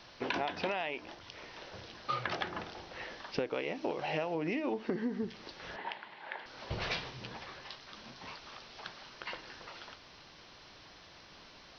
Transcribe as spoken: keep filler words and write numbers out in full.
Not tonight. So I go, yeah, well, hell with you.